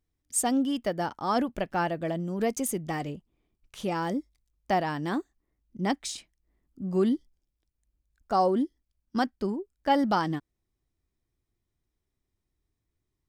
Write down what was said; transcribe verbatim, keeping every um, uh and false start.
ಸಂಗೀತದ ಆರು ಪ್ರಕಾರಗಳನ್ನು ರಚಿಸಿದ್ದಾರೆ: ಖ್ಯಾಲ್, ತರಾನಾ, ನಕ್ಶ್, ಗುಲ್, ಕೌಲ್ ಮತ್ತು ಕಲ್ಬಾನಾ.